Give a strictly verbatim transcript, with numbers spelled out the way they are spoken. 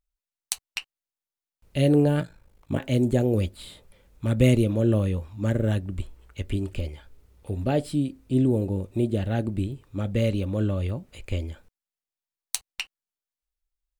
En ng'a ma en jang'wech maberie moloyo mar rugby e piny Kenya? Ombachi iluongo ni ja rugby maberie moloyo e Kenya.